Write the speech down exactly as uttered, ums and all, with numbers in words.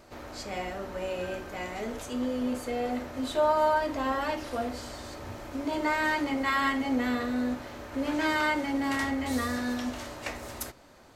Shall we dance easy, sure that was na na na na na na na na na na.